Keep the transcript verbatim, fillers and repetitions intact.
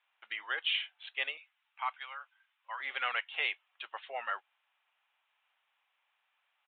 To be rich, skinny, popular, or even own a cape to perform a